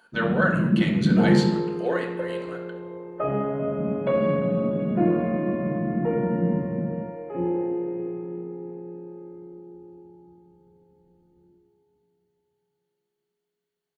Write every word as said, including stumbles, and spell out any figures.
There were no kings in Iceland or in Greenland.